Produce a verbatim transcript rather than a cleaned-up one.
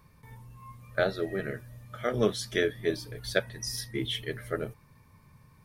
As a winner, Carlos gave his acceptance speech in front of